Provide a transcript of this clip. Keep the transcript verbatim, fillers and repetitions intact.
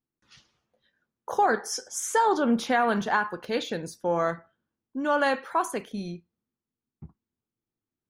Courts seldom challenge applications for "nolle prosequi".